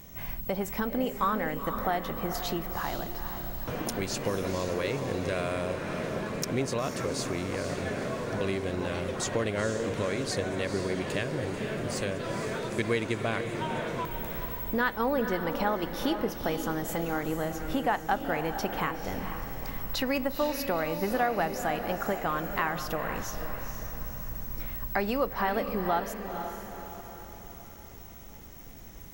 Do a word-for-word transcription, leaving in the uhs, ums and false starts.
that his company honored the pledge of his chief pilot. We supported them all the way, and uh, it means a lot to us. We uh, believe in uh, supporting our employees in every way we can, and it's a good way to give back. Not only did McKelvey keep his place on the seniority list, he got upgraded to captain. To read the full story, visit our website and click on Our Stories. Are you a pilot who loves